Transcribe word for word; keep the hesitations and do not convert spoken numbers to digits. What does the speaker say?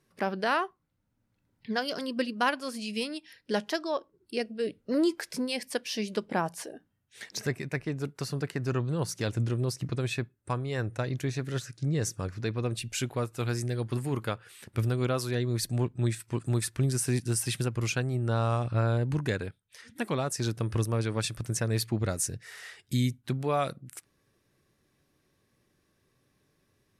prawda? No i oni byli bardzo zdziwieni, dlaczego jakby nikt nie chce przyjść do pracy. Czy takie, takie, to są takie drobnostki, ale te drobnostki potem się pamięta i czuje się wręcz taki niesmak. Tutaj podam ci przykład trochę z innego podwórka. Pewnego razu ja i mój, mój, mój wspólnik zostaliśmy zaproszeni na e, burgery. Na kolację, że tam porozmawiać o właśnie potencjalnej współpracy. I to była